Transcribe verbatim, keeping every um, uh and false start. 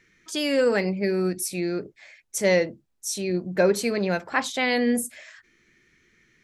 to and who to to to go to when you have questions.